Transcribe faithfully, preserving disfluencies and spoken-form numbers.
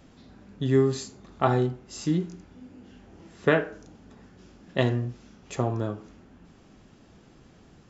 U I C Fab and Chomel